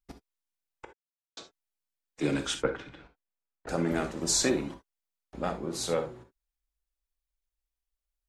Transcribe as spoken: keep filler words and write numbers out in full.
The unexpected. Coming out of the sea, that was uh,